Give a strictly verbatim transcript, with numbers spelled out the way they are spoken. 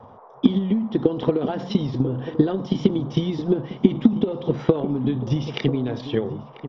Il lutte contre le racisme, l'antisémitisme et toute autre forme de discrimination.